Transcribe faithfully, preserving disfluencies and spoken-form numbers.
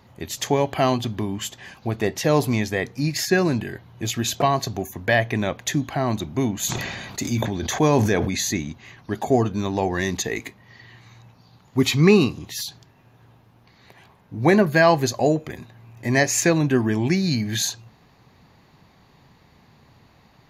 It's twelve pounds of boost. What that tells me is that each cylinder is responsible for backing up two pounds of boost to equal the twelve that we see recorded in the lower intake. Which means when a valve is open and that cylinder relieves